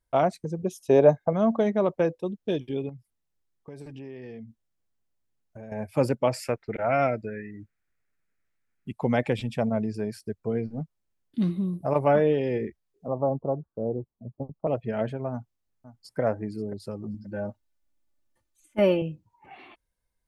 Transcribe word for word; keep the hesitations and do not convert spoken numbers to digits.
Acho que isso é besteira. A mesma coisa que ela pede todo período. Coisa de é, fazer passo saturada e, e como é que a gente analisa isso depois, né? Uhum. Ela vai, ela vai entrar de férias. Então, que ela viaja, ela escraviza os alunos dela. Sei.